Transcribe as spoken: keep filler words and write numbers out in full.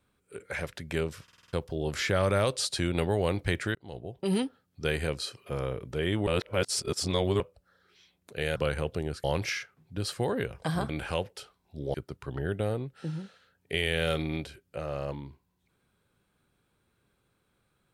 I have to give a couple of shout outs to number one, Patriot Mobile. Mm-hmm. They have, uh, they were, it's no and by helping us launch Dysphoria uh-huh. and helped get the premiere done. Mm-hmm. And, um,